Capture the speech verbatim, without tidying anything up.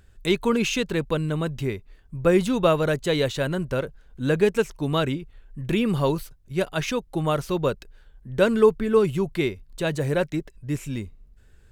एकोणीसशे त्रेपन्न मध्ये बैजू बावराच्या यशानंतर लगेचच कुमारी, ड्रीम हाऊस या अशोक कुमारसोबत डनलोपिलो यू.के. च्या जाहिरातीत दिसली.